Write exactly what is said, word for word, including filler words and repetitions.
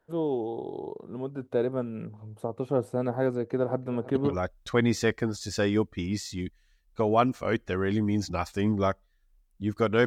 لمدة تقريبا تسعتاشر سنة حاجة زي كده لحد ما كبر. Like twenty seconds to say your piece, you go one vote that really means nothing. Like you've got no